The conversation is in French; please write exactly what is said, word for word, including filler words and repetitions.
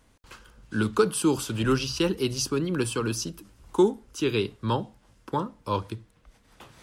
Le code source du logiciel est disponible sur le site co tiret ment point org.